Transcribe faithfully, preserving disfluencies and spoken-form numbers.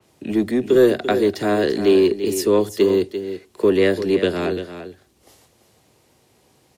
lugubre arrêta les essors de colère libérale.